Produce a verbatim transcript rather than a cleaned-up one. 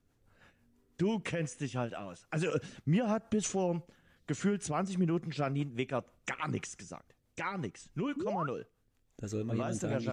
Du kennst dich halt aus. Also mir hat bis vor gefühlt zwanzig Minuten Janine Wickert gar nichts gesagt. Gar nichts. null Komma null. Da soll mal jemand sagen,